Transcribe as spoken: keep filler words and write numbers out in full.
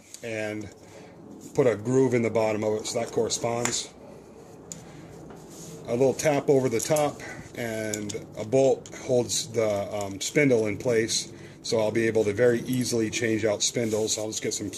and put a groove in the bottom of it, so that corresponds. A little tap over the top, and a bolt holds the um, spindle in place, so I'll be able to very easily change out spindles. I'll just get some